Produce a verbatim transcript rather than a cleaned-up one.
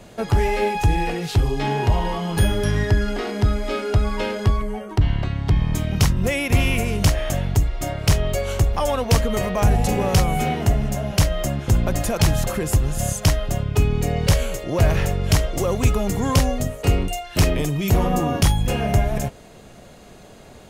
The greatest show on earth. Lady, I want to welcome everybody to uh, a Tucker's Christmas, where where we gon' groove and we gon' move.